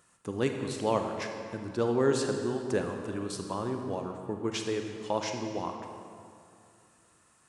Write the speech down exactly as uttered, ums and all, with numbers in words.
The lake was large, and the Delawares had little doubt that it was the body of water for which they had been cautioned to watch.